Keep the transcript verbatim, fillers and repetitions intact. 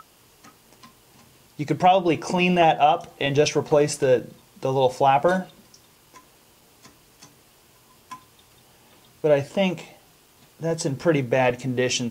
You could probably clean that up and just replace the, the little flapper. But I think that's in pretty bad condition.